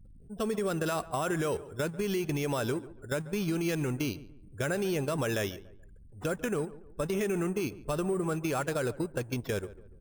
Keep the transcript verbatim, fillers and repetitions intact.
పంతొమ్మిది వందల ఆరులో రగ్బీ లీగ్ నియమాలు రగ్బీ యూనియన్ నుండి గణనీయంగా మళ్లాయి. జట్టును పదిహేను నుండి పదమూడు మంది ఆటగాళ్లకు తగ్గించారు.